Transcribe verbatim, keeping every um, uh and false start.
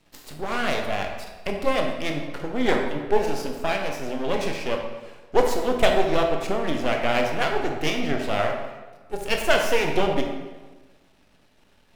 thrive at. Again, in career, in business, in finances, in relationship, let's look at what the opportunities are, guys, not what the dangers are. It's, it's not saying don't be